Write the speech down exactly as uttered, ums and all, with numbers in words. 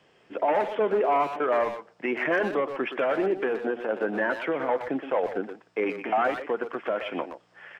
He is also the author of The Handbook for Starting a Business as a Natural Health Consultant, a Guide for the Professional.